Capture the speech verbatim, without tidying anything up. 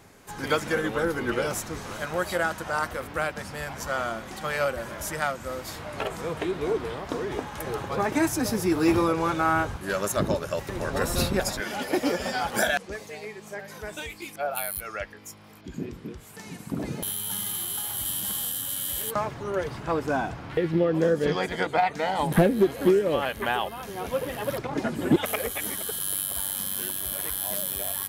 It doesn't get any better than your best. And work it out the back of Brad McMinn's uh, Toyota. See how it goes. Oh, you do it, man. How are you? Well, I guess this is illegal and whatnot. Yeah, let's not call the health department. Yeah. Lindsay, need a text message? I have no records. Off the race. How was that? It's more nervous. I'd like to go back now. How does it feel? My mouth.